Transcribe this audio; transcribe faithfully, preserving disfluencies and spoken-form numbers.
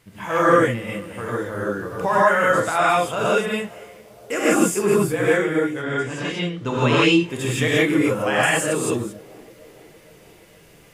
her and, and her, her partner, her spouse, husband. It was it was very very very touching. The way the trajectory of the last episode was